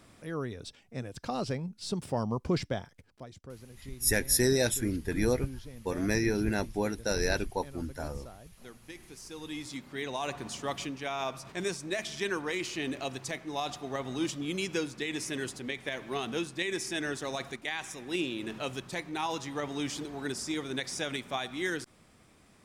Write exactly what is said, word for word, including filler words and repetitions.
areas, and it's causing some farmer pushback. Vice President J D Se accede a su interior por medio de una puerta de arco apuntado. They're big facilities, you create a lot of construction jobs, and this next generation of the technological revolution, you need those data centers to make that run. Those data centers are like the gasoline of the technology revolution that we're going to see over the next seventy-five years.